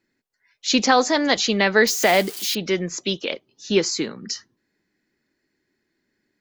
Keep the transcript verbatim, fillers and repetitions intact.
She tells him that she never said she didn't speak it; he assumed.